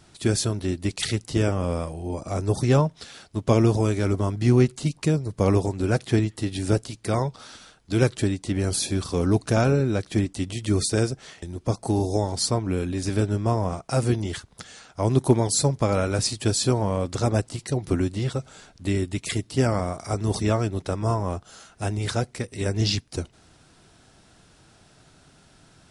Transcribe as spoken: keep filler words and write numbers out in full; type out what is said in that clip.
situation des, des chrétiens euh, au, en Orient. Nous parlerons également bioéthique, nous parlerons de l'actualité du Vatican, de l'actualité bien sûr locale, l'actualité du diocèse, et nous parcourrons ensemble les événements à venir. Alors nous commençons par la, la situation euh, dramatique, on peut le dire, des, des chrétiens en Orient et notamment euh, en Irak et en Égypte.